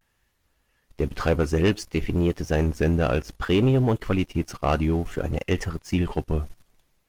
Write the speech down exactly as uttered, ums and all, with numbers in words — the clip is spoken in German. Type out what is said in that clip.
Der Betreiber selbst definierte seinen Sender als Premium- und Qualitätsradio für eine ältere Zielgruppe.